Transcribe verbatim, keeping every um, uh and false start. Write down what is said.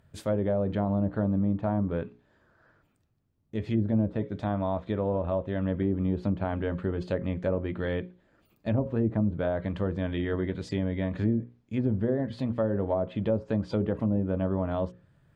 Just fight a guy like John Lineker in the meantime, but if he's going to take the time off, get a little healthier, and maybe even use some time to improve his technique, that'll be great. And hopefully he comes back, and towards the end of the year we get to see him again, because he's, he's a very interesting fighter to watch. He does things so differently than everyone else.